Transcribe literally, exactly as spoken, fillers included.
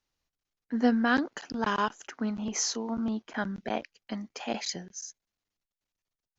The monk laughed when he saw me come back in tatters.